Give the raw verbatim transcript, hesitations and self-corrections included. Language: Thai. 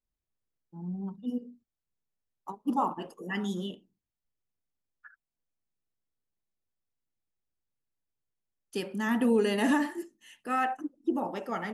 อ๋อที่อ๋อที่บอกไปก่อนหน้านี้เจ็บหน้าดูเลยนะคะก็ที่บอกไว้ก่อนหน้า